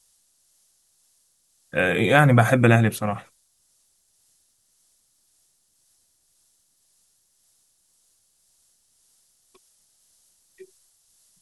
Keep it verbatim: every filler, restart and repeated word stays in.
آه، يعني بحب الاهلي بصراحه.